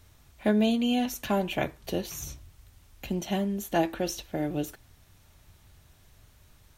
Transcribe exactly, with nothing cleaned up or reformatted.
Hermanius Contractus contends that Christopher was